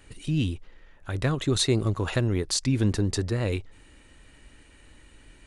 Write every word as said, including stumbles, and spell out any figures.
E. I doubt you're seeing Uncle Henry at Steventon today.